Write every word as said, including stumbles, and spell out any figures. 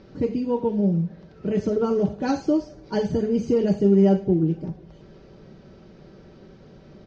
Objetivo común, resolver los casos al servicio de la seguridad pública.